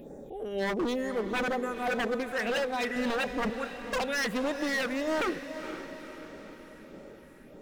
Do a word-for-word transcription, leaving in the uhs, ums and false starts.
โอ้พี่ผมควรทำยังไงผมควรมีแสงเรื่องไงดีหรือว่าผมทำไงชีวิตดีอะพี่